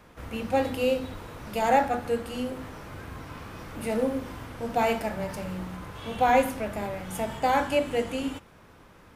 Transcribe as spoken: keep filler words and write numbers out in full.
People के ग्यारह पत्तों की जरूर उपाय करना चाहिए। उपाय इस प्रकार है। सप्ताह के प्रति